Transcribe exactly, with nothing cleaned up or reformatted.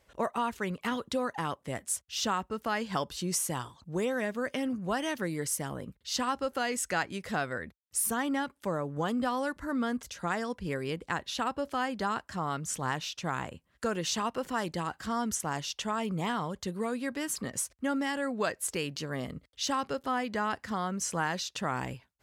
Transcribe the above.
or offering outdoor outfits, Shopify helps you sell. Wherever and whatever you're selling, Shopify's got you covered. Sign up for a one dollar per month trial period at shopify.com slash try. Go to shopify.com slash try now to grow your business, no matter what stage you're in. Shopify.com slash try.